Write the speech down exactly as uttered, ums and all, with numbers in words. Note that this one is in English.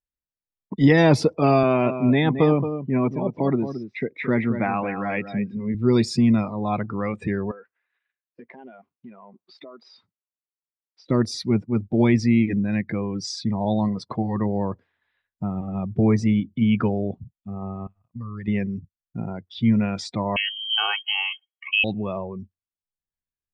Yes, uh, Nampa, you know, it's all part of this Tre Treasure Valley, right? And and we've really seen a a lot of growth here where it kinda, you know, starts starts with with Boise, and then it goes, you know, all along this corridor, uh, Boise, Eagle, uh, Meridian, uh, Kuna, Star, Caldwell, and